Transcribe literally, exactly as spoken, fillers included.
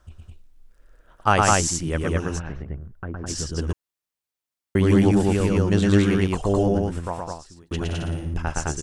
I see everlasting, ice of the where you feel misery, cold, and frost, which time passes.